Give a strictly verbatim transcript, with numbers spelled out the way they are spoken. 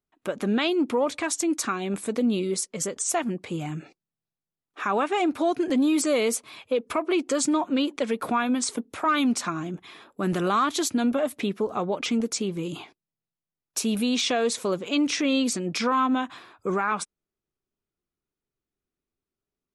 but the main broadcasting time for the news is at seven p m. However important the news is, it probably does not meet the requirements for prime time, when the largest number of people are watching the T V. T V shows full of intrigues and drama arouse